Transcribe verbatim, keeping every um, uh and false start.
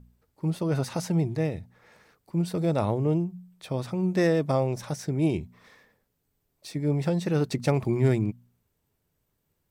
꿈속에서 사슴인데 꿈속에 나오는 저 상대방 사슴이 지금 현실에서 직장 동료인